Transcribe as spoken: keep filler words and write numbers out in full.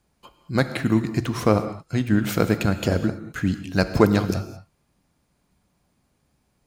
McCulloch étouffa Ridulf avec un câble, puis la poignarda.